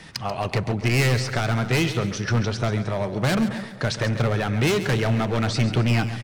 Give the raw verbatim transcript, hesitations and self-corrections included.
El que puc dir és que ara mateix Junts està dintre del govern, que estem treballant bé, que hi ha una bona sintonia